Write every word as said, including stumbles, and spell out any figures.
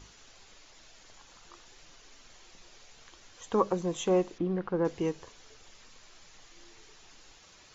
что означает имя карапет?